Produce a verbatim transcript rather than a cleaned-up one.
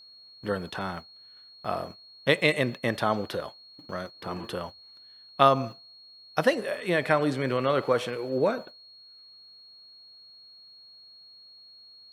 during the time. Um, and, and, and time will tell, right? Time will tell. Um, I think, you know, it kind of leads me into another question. What,